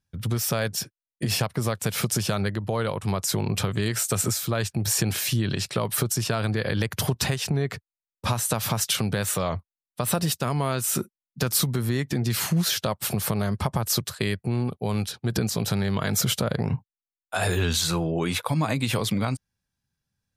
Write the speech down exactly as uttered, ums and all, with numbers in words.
du bist seit, ich habe gesagt, seit vierzig Jahren der Gebäudeautomation unterwegs. Das ist vielleicht ein bisschen viel. Ich glaube, vierzig Jahre in der Elektrotechnik passt da fast schon besser. Was hat dich damals dazu bewegt, in die Fußstapfen von deinem Papa zu treten und mit ins Unternehmen einzusteigen? Also, ich komme eigentlich aus einem ganz